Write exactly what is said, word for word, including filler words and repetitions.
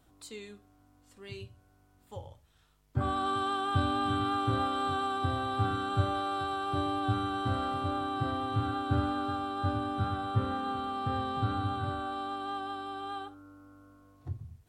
two, three, four.